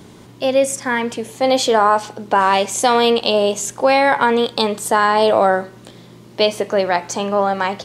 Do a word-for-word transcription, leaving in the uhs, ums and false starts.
It is time to finish it off by sewing a square on the inside, or basically rectangle in my